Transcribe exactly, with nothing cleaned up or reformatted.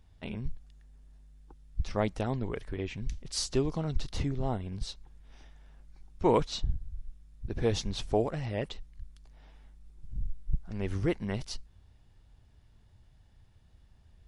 to write down the word equation, it's still gone onto two lines, but the person's thought ahead and they've written it